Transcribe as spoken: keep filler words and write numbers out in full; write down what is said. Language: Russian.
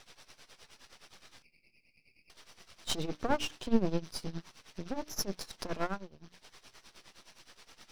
Черепашки ниндзя, двадцать вторая